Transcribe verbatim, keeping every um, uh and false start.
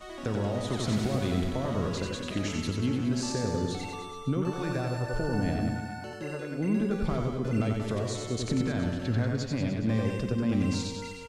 There were also some bloody and barbarous executions of mutinous sailors, notably that of a poor man, who having wounded a pilot with a knife thrust was condemned to have his hand nailed to the mainmast.